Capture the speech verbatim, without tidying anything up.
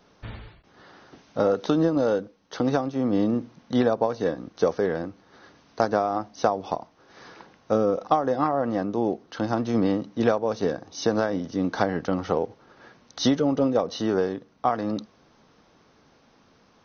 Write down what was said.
呃，尊敬的城乡居民医疗保险缴费人，大家下午好。呃，二零二二年度城乡居民医疗保险现在已经开始征收，集中征缴期为二零。